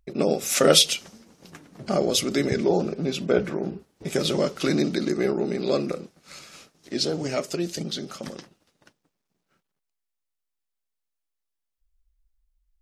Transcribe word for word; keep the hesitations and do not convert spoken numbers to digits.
No, first, I was with him alone in his bedroom because they were cleaning the living room in London. He said, we have three things in common.